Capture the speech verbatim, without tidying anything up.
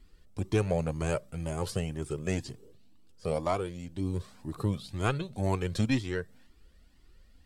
put them on the map, and now seen as a legend. So a lot of these dudes, recruits, and I knew going into this year,